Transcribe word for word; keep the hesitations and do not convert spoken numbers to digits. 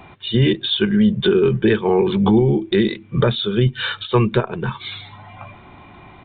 celui de Bérango et Basseri Santa Ana.